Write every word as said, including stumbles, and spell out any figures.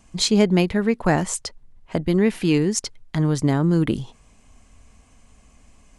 She had made her request, had been refused, and was now moody.